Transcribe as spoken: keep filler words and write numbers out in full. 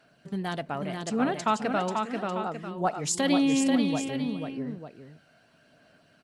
than that about it. Do you want to talk about talk about what you're studying, what you're studying, what you're what you're